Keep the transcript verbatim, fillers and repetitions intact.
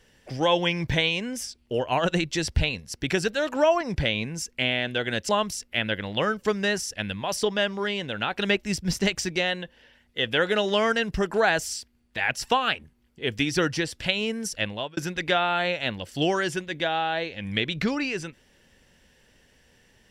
growing pains, or are they just pains? Because if they're growing pains and they're going to slumps and they're going to learn from this and the muscle memory and they're not going to make these mistakes again, if they're going to learn and progress, that's fine. If these are just pains and Love isn't the guy and LaFleur isn't the guy and maybe Goody isn't,